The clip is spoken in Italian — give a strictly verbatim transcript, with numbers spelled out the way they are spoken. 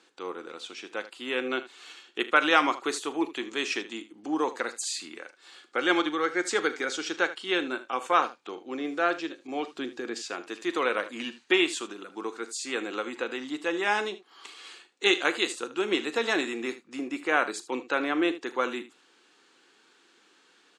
della società Kien, e parliamo a questo punto invece di burocrazia. Parliamo di burocrazia perché la società Kien ha fatto un'indagine molto interessante. Il titolo era Il peso della burocrazia nella vita degli italiani e ha chiesto a duemila italiani di indicare spontaneamente quali